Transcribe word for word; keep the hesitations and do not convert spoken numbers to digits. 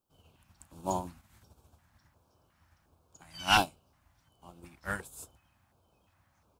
along I and I on the earth.